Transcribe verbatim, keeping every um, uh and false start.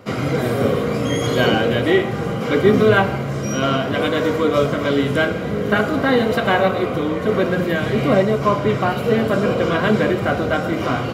Nah, jadi begitulah uh, yang ada di Full Family. Dan statuta yang sekarang itu sebenarnya itu hanya copy paste penerjemahan dari statuta FIFA.